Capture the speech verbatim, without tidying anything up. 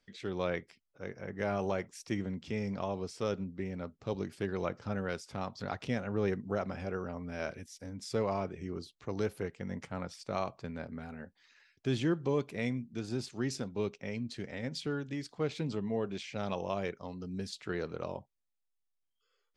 picture like a, a guy like Stephen King all of a sudden being a public figure like Hunter S. Thompson. I can't really wrap my head around that. It's and it's so odd that he was prolific and then kind of stopped in that manner. Does your book aim, does this recent book aim to answer these questions or more just shine a light on the mystery of it all?